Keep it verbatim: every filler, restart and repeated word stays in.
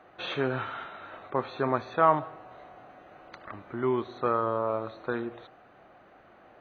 По всем осям. Плюс э, стоит